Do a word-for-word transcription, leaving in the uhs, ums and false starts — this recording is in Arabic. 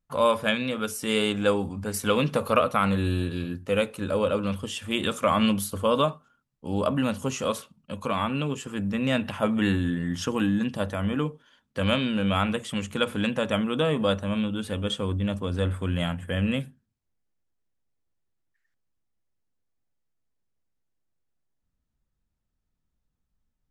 اه فاهمني. بس لو بس لو انت قرأت عن التراك الاول قبل ما تخش فيه، اقرأ عنه باستفاضة. وقبل ما تخش اصلا اقرأ عنه وشوف الدنيا، انت حابب الشغل اللي انت هتعمله تمام، ما عندكش مشكلة في اللي انت هتعمله ده، يبقى تمام ندوس يا باشا والدنيا تبقى زي الفل يعني، فاهمني.